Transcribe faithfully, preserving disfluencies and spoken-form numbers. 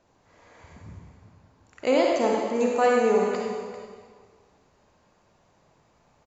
это не поймет